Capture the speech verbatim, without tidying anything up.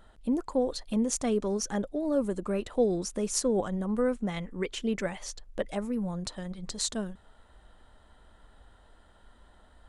In the court, in the stables, and all over the great halls they saw a number of men richly dressed, but every one turned into stone.